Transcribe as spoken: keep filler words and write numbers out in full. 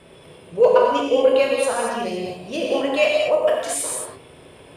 वो अपनी उम्र के अनुसार जी रही है। ये उम्र के और पच्चीस साल